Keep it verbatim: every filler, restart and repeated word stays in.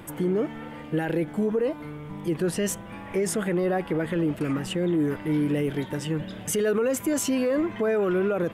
intestino, la recubre y entonces eso genera que baje la inflamación y, y la irritación. Si las molestias siguen, puede volverlo a retomar